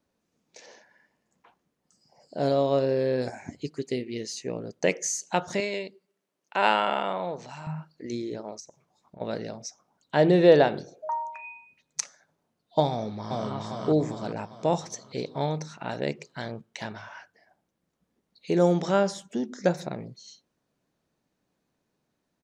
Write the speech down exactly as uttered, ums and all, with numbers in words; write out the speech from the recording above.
Alors, euh, écoutez bien sûr le texte. Après, ah, on va lire ensemble. On va lire ensemble. Un nouvel ami. Omar ouvre la porte et entre avec un camarade. Il embrasse toute la famille.